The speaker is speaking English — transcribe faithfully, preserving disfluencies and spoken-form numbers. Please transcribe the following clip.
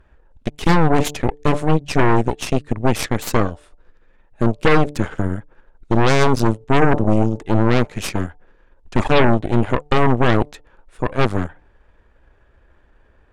The king wished her every joy that she could wish herself, and gave to her the lands of Broadweald in Lancashire, to hold in her own right for ever.